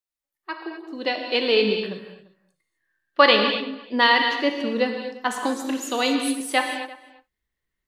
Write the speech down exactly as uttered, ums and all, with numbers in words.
A cultura helênica. Porém, na arquitetura, as construções se